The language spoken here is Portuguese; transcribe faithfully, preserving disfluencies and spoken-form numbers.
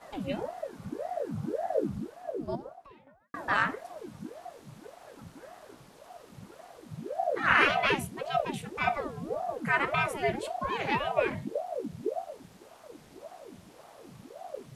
Tá. Ah, mas podia ter chutado um cara brasileiro tipo ele, né?